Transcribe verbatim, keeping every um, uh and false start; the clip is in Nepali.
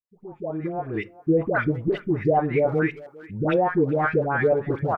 हामीले यो चाहिँ विज्ञप्ति जारी गर्दै दयाको याचना गरेको छ।